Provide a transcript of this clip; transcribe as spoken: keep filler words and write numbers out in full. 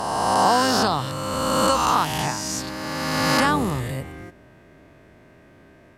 All is On, the podcast. Download it.